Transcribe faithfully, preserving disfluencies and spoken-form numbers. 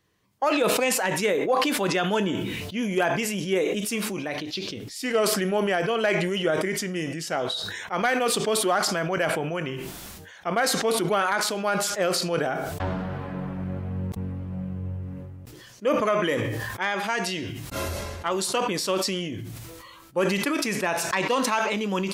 All your friends are there working for their money. You, you are busy here eating food like a chicken. Seriously, mommy, I don't like the way you are treating me in this house. Am I not supposed to ask my mother for money? Am I supposed to go and ask someone else's mother? No problem. I have heard you. I will stop insulting you. But the truth is that I don't have any money